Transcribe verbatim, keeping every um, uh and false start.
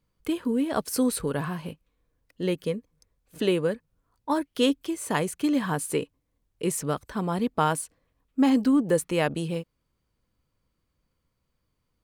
تے ہوئے افسوس ہو رہا ہے، لیکن فلیور اور کیک کے سائز کے لحاظ سے اس وقت ہمارے پاس محدود دستیابی ہے۔